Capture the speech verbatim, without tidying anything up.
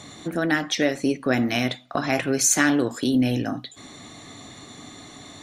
Anfonadref ddydd Gwener oherwydd salwch un aelod.